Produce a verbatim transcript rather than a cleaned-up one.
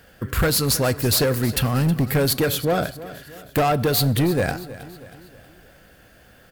presence like this every time, because guess what? God doesn't do that.